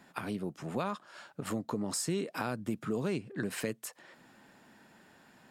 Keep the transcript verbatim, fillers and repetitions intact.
arrivent au pouvoir, vont commencer à déplorer le fait